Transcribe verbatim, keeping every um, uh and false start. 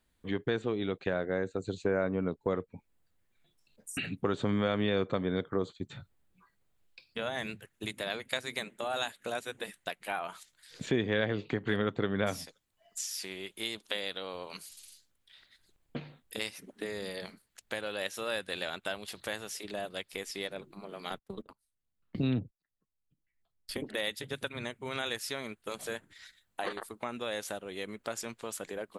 Yo peso y lo que haga es hacerse daño en el cuerpo. Por eso me da miedo también el CrossFit. Yo en, literal casi que en todas las clases destacaba. Sí, era el que primero terminaba. Sí, sí, y pero este, pero de eso de, de levantar mucho peso, sí, la verdad que sí era como lo más duro. Mm. Sí, de hecho yo terminé con una lesión, entonces ahí fue cuando desarrollé mi pasión por salir a correr.